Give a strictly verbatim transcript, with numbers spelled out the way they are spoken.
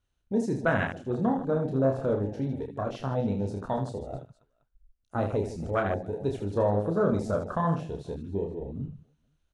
Missus Bat was not going to let her retrieve it by shining as a consoler. I hasten to add that this resolve was only subconscious in the good woman.